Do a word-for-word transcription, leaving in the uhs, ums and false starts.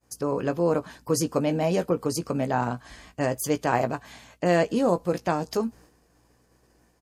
questo lavoro, così come Meyerhold, così come la eh, Tsvetaeva. Eh, io ho portato